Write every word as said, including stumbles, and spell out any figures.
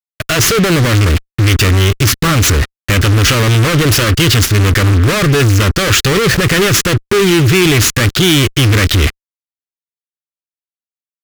особенно важны, ведь они испанцы. Это внушало многим соотечественникам гордость за то, что у них наконец-то появились такие игроки.